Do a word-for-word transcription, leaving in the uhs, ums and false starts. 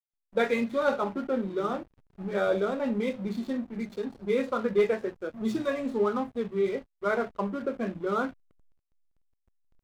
that ensure a computer learn uh, learn and make decision predictions based on the data set. Machine learning is one of the ways where a computer can learn